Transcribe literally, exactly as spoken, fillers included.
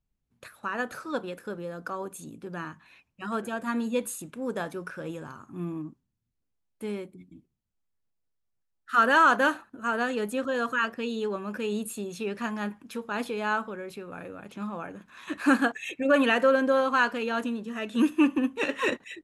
滑的特别特别的高级，对吧？然后教他们一些起步的就可以了。嗯，对对。好的，好的，好的，有机会的话可以，我们可以一起去看看，去滑雪呀，或者去玩一玩，挺好玩的。如果你来多伦多的话，可以邀请你去 hiking。